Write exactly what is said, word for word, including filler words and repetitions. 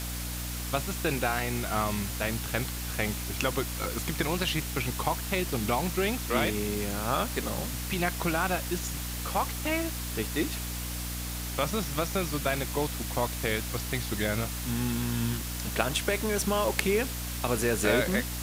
Was ist denn dein, ähm, dein Trendgetränk? Ich glaube, es gibt den Unterschied zwischen Cocktails und Longdrinks, right? Ja, genau. Pina Colada ist Cocktail? Richtig. Was ist, was sind so deine Go-To-Cocktails? Was trinkst du gerne? Mm, Planschbecken ist mal okay, aber sehr selten. Äh,